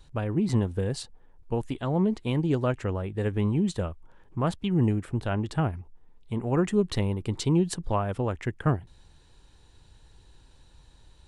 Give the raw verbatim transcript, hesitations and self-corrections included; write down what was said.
By reason of this, both the element and the electrolyte that have been used up must be renewed from time to time in order to obtain a continued supply of electric current.